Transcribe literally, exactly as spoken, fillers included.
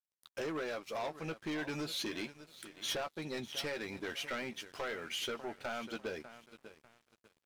Arabs often appeared in the city, shouting and chanting their strange prayers several times a day.